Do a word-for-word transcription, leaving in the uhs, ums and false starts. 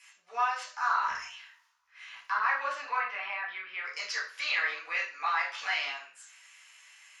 was I. I wasn't going to have you here interfering with my plans.